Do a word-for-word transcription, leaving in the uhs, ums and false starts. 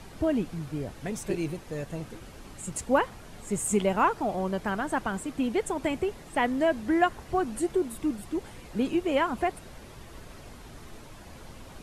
pas les I V A. Même si tu as les vitres euh, teintées. Sais-tu quoi? C'est l'erreur qu'on a tendance à penser. Tes vitres sont teintées, ça ne bloque pas du tout, du tout, du tout. Les U V A, en fait,